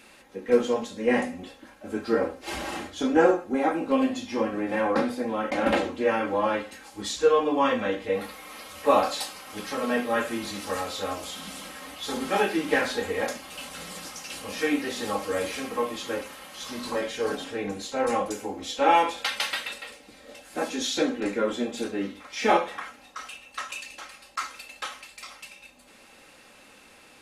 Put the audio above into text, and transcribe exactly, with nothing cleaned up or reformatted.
that goes on to the end of a drill. So no, we haven't gone into joinery now or anything like that, or D I Y. We're still on the winemaking, but we're trying to make life easy for ourselves. So we've got a degasser here. I'll show you this in operation, but obviously just need to make sure it's clean and sterile before we start. That just simply goes into the chuck.